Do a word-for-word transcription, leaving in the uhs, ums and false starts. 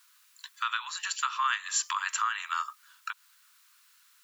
Further, it wasn't just the highest by a tiny amount, but